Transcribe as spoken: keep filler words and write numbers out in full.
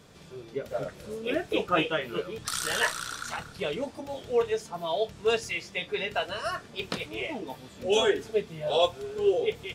いや、普通のやつを買いたいのよ。さっきはよくも俺様を無視してくれたな。おい、詰めてやる。